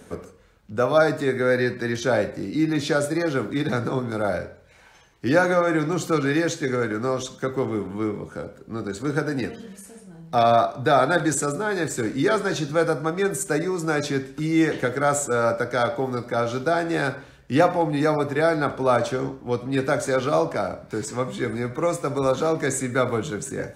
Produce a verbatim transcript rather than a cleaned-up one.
Вот. Давайте, говорит, решайте. Или сейчас режем, или она умирает. И я говорю, ну что же, режьте, говорю, ну какой вы, вы выход? Ну, то есть выхода нет. А, да, она без сознания, все. И я, значит, в этот момент стою, значит, и как раз а, такая комнатка ожидания. Я помню, я вот реально плачу, вот мне так себя жалко, то есть вообще, мне просто было жалко себя больше всех.